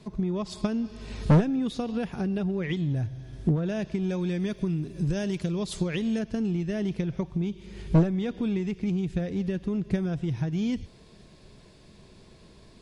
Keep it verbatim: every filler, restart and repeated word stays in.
الحكم وصفا لم يصرح أنه علة، ولكن لو لم يكن ذلك الوصف علة لذلك الحكم لم يكن لذكره فائدة، كما في حديث